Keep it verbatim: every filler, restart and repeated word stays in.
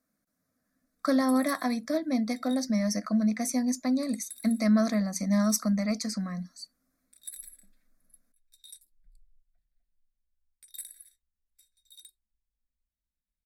Colabora habitualmente con los medios de comunicación españoles en temas relacionados con derechos humanos.